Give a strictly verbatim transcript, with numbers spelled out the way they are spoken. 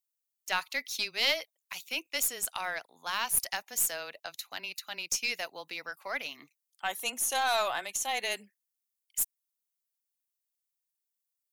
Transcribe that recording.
Doctor Cubit, I think this is our last episode of twenty twenty-two that we'll be recording. I think so. I'm excited.